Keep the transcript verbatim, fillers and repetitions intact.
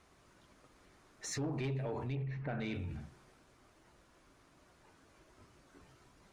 So geht auch nichts daneben.